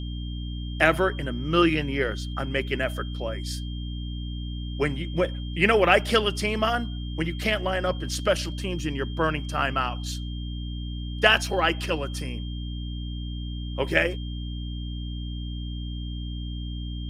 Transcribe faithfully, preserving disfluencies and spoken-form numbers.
Ever in a million years on making effort plays. When you when you know what I kill a team on? When you can't line up in special teams and you're burning timeouts. That's where I kill a team. Okay?